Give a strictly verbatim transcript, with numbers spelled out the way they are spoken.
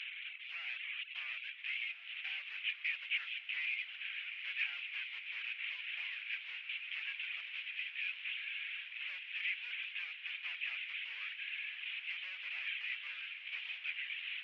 less on the average amateur's gain than has been reported so far, and we'll get into some of those details. So if you've listened to this podcast before, you know that I favor a rollback.